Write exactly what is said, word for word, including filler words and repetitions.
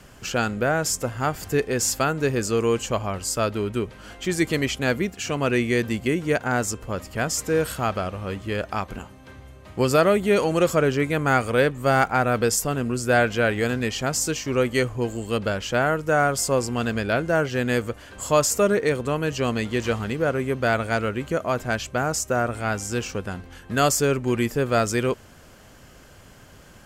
شنبه است، هفت اسفند هزار و چهارصد و دو. چیزی که میشنوید شماره دیگه از پادکست خبرهای ابرم. وزرای امور خارجه مغرب و عربستان امروز در جریان نشست شورای حقوق بشر در سازمان ملل در ژنو خواستار اقدام جامعه جهانی برای برقراری آتش بس در غزه شدند. ناصر بوریته وزیر